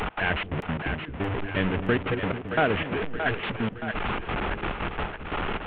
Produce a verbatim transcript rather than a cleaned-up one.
action, action, and the great thing about that is that